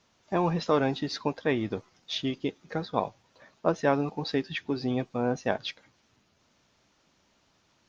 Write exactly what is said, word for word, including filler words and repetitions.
É um restaurante descontraído, chique e casual, baseado no conceito de cozinha pan-asiática.